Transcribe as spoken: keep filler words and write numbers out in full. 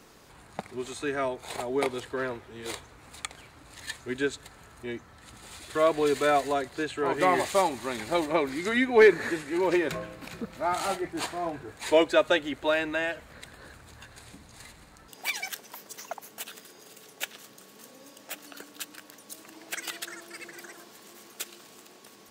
We'll just see how, how well this ground is. We just, you know, probably about like this right oh, here. Oh, my phone's ringing. Hold, hold. You go, you go ahead. Just go ahead. I'll, I'll get this phone. To... Folks, I think he planned that.